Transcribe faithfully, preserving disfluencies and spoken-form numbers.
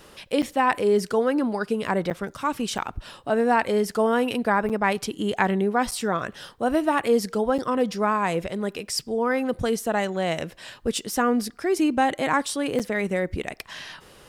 If that is going and working at a different coffee shop, whether that is going and grabbing a bite to eat at a new restaurant, whether that is going on a drive and like exploring the place that I live, which sounds crazy, but it actually is very therapeutic.